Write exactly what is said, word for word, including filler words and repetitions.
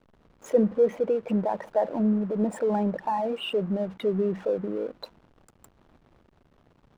Simplicity conducts that only the misaligned eye should live to refoveate.